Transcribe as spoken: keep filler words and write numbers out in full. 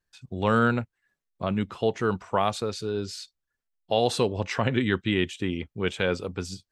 learn a new culture and processes, also while trying to do your PhD, which has a